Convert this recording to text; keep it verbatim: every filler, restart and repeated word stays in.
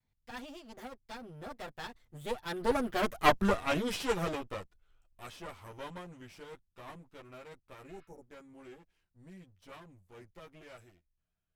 काहीही विधायक काम न करता जे आंदोलन करत आपलं आयुष्य घालवतात अशा हवामान विषयक काम करणाऱ्या कार्यकर्त्यांमुळे मी जाम वैतागले आहे.